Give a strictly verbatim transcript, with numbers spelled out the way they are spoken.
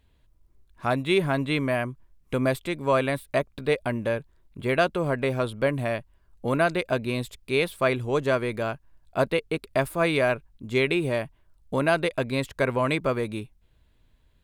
ਹਾਂਜੀ ਹਾਂਜੀ ma'am domestic violence act ਦੇ ਅੰਡਰ ਜਿਹੜਾ ਤੁਹਾਡੇ ਹਸਬੈਂਡ ਹੈ ਉਹਨਾਂ ਦੇ ਅਗੇਂਸਟ ਕੇਸ ਫਾਈਲ ਹੋ ਜਾਵੇਗਾ ਅਤੇ ਇੱਕ ਐੱਫ਼ ਆਈ ਆਰ ਜਿਹੜੀ ਹੈ ਉਹਨਾਂ ਦੇ ਅਗੇਂਸਟ ਕਰਵਾਉਣੀ ਪਵੇਗੀ।